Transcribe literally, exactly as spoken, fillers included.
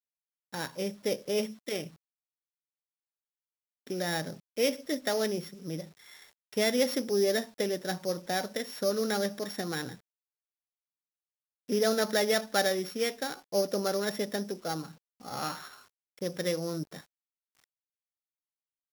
Ah, este, este, claro, este está buenísimo. Mira, ¿qué harías si pudieras teletransportarte solo una vez por semana? ¿Ir a una playa paradisíaca o tomar una siesta en tu cama? Ah, qué pregunta.